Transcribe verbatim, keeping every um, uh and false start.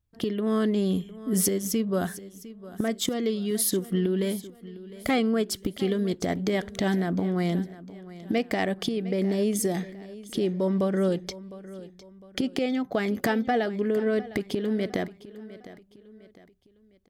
kilwongo ni Zanzibar ma cwali Yusuf Lule ka ingwec pi kilomita adek ton abongwen me karo ki Benaiza ki Bombo Road ki kenyo kwany Kampala Gulu Road pi kilomita